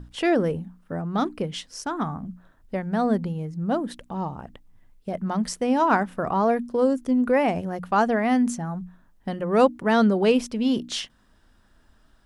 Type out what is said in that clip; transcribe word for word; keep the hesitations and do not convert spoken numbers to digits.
Surely, for a monkish song, their melody is most odd. Yet monks they are, for all are clothed in grey, like Father Anselm, and a rope round the waist of each.